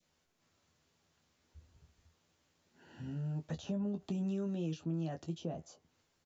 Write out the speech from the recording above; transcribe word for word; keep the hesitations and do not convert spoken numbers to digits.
почему ты не умеешь мне отвечать